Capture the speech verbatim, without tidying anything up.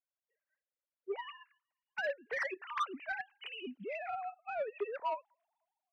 I'm very contrasty, you know.